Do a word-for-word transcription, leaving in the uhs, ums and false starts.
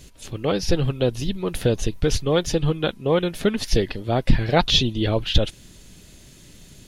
Von neunzehnhundertsiebenundvierzig bis neunzehnhundertneunundfünfzig war Karatschi die Hauptstadt